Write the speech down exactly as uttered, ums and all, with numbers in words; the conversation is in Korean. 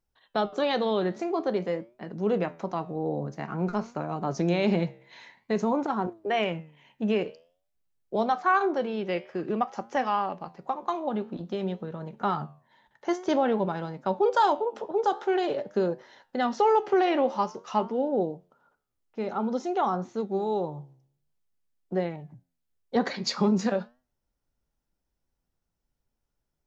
나중에도 이제 친구들이 이제 무릎이 아프다고 이제 안 갔어요, 나중에. 네. 근데 저 혼자 갔는데, 음. 이게 워낙 사람들이 이제 그 음악 자체가 막 되게 꽝꽝거리고 이디엠이고 이러니까, 페스티벌이고 막 이러니까, 혼자, 혼- 혼자 플레이, 그, 그냥 솔로 플레이로 가, 가도, 이렇게 아무도 신경 안 쓰고, 음. 네. 약간 저 혼자